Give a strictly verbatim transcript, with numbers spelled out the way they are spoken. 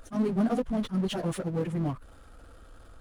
Finally, one other point on which I offer a word of remark.